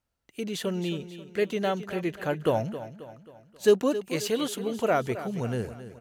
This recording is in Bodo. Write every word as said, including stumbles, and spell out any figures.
एडिसननि प्लेटिनाम क्रेडिट कार्ड दं। जोबोद एसेल' सुबुंफोरा बेखौ मोनो।